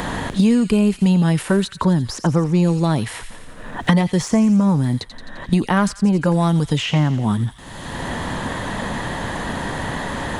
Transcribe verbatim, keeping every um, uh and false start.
You gave me my first glimpse of a real life, and at the same moment, you asked me to go on with a sham one.